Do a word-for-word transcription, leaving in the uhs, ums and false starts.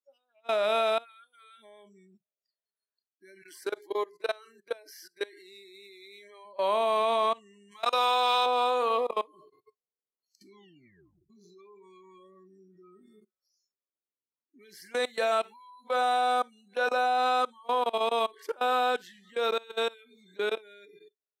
دل سپردن دست ایمان مرا مثل یعقوبم دلم آتش گرفته